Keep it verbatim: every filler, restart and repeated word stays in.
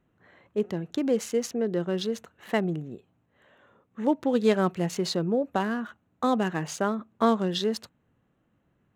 est un québécisme de registre familier. Vous pourriez remplacer ce mot par « embarrassant » en registre